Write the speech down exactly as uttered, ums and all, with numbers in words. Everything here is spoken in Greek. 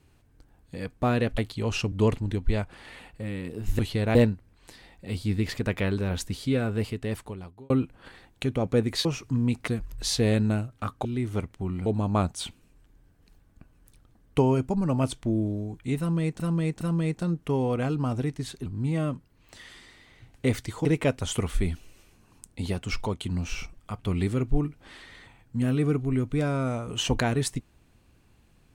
ε, πάρει από εκεί όσο η Dortmund, η οποία ε, δεν έχει δείξει και τα καλύτερα στοιχεία, δέχεται εύκολα γκολ και το απέδειξε ως μικρέ σε ένα ακόμα Liverpool ακόμα μάτς. Το επόμενο μάτς που είδαμε, είδαμε, είδαμε ήταν το Real Madrid, μια ευτυχώς καταστροφή για τους κόκκινους από το Liverpool. Μια Liverpool η οποία σοκαρίστηκε